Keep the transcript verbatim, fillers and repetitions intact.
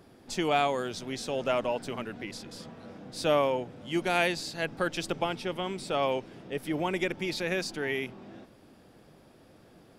two hours, we sold out all two hundred pieces. So you guys had purchased a bunch of them, so if you want to get a piece of history,